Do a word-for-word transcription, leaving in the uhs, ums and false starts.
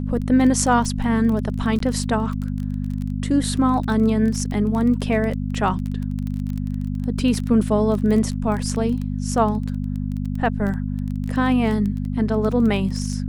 Put them in a saucepan with a pint of stock, two small onions, and one carrot chopped, a teaspoonful of minced parsley, salt, pepper, cayenne, and a little mace.